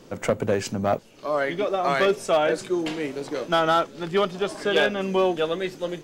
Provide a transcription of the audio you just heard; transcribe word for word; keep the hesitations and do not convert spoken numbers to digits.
of trepidation about. All right, you got that on right. both sides. That's cool with me. Let's go. No, no. Do you want to just sit yeah. in and we'll? Yeah, let me let me